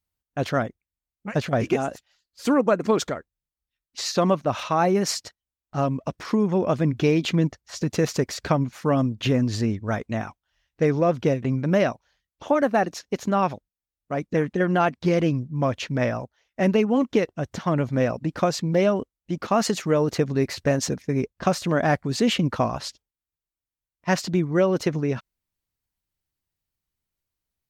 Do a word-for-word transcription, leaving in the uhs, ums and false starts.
That's right. right? That's right. He gets uh, thrilled by the postcard. Some of the highest um, approval of engagement statistics come from Gen Z right now. They love getting the mail. Part of that, it's it's novel, right? They're they're not getting much mail, and they won't get a ton of mail because mail because it's relatively expensive. The customer acquisition cost has to be relatively high.